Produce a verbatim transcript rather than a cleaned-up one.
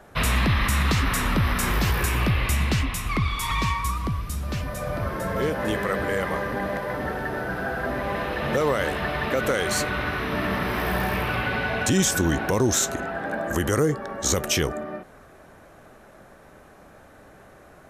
Это не проблема. Давай, катайся. Действуй по-русски. Выбирай запчел.